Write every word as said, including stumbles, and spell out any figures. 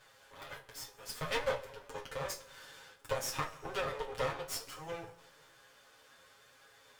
mal ein bisschen was verändert in dem Podcast. Das hat unter anderem damit zu tun,